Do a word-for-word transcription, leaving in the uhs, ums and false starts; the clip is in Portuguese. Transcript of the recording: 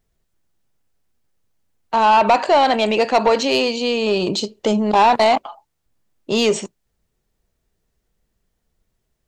Ah, bacana. Minha amiga acabou de, de, de terminar, né? Isso.